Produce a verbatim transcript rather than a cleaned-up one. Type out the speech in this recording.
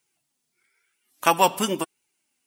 คำว่าพึ่ง